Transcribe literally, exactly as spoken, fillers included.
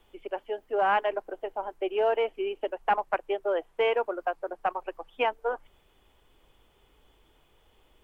participación ciudadana en los procesos anteriores y dice no estamos partiendo de cero, por lo tanto lo estamos recogiendo.